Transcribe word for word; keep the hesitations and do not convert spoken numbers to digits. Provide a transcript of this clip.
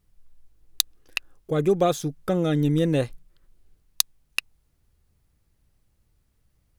Kwajoba sukanga nyemiene.